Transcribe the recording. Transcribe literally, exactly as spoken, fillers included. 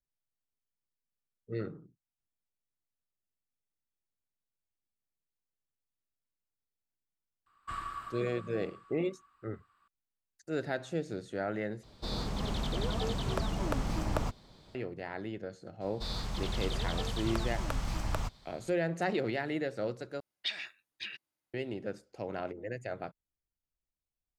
嗯对对对，因为嗯，是他确实需要练习，有压力的时候，你可以尝试一下。呃，虽然在有压力的时候，这个因为你的头脑里面的想法。